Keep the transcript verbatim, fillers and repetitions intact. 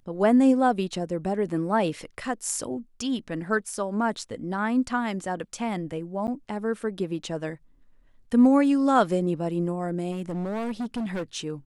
But when they love each other better than life, it cuts so deep and hurts so much that nine times out of ten they won't ever forgive each other. The more you love anybody, Nora May, the more he can hurt you.